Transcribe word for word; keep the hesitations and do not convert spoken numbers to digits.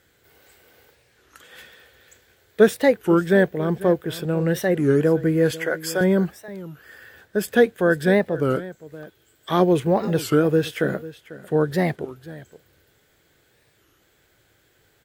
Let's take, for example, I'm focusing on this eighty-eight L B S truck, Sam. Let's take, for example, that I was wanting to sell this truck, for example.